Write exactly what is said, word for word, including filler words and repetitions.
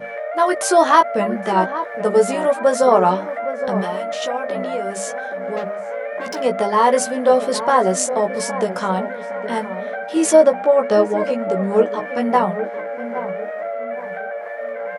Now it so happened that the Wazir of Basora, a man short in years, was sitting at the lattice window of his palace opposite the Khan, and he saw the porter walking the mule up and down.